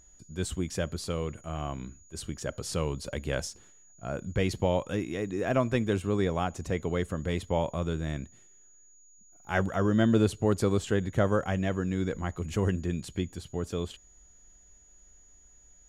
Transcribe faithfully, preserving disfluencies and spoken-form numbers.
this week's episode, um, this week's episodes, I guess. Uh, baseball, I, I don't think there's really a lot to take away from baseball other than I, I remember the Sports Illustrated cover. I never knew that Michael Jordan didn't speak to Sports Illustrated.